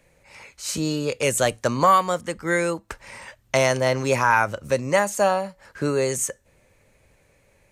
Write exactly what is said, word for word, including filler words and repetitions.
She is like the mom of the group. And then we have Vanessa, who is